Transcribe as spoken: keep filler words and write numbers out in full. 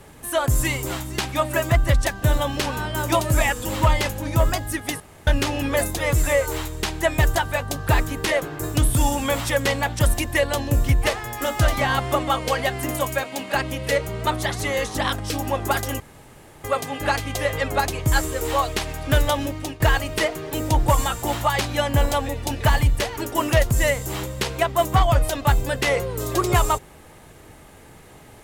Santi, yo vle mette chak dans le monde. Yo fait tout moyen pour yo mettre division nous m'espérer. Te mettre avec ou ka quitter. Nous sous même chemin n'a juste quitter l'amour quitter. Longtemps y'a pas parole, y'a petit sont fait pour m'ka quitter. M'a chercher chaque jour moi pas une ouais pour m'ka quitter et m'pa assez fort. Dans l'amour pour m'qualité, m'pourquoi m'accompagner dans l'amour pour m'qualité. M'kon rete, y'a pas parole sans m'bat me dé. Pour y'a ma